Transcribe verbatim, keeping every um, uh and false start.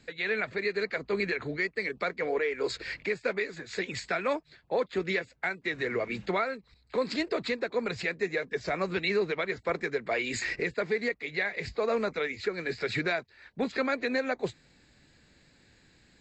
Ayer en la Feria del Cartón y del Juguete en el Parque Morelos, que esta vez se instaló ocho días antes de lo habitual, con ciento ochenta comerciantes y artesanos venidos de varias partes del país. Esta feria, que ya es toda una tradición en nuestra ciudad, busca mantener la costumbre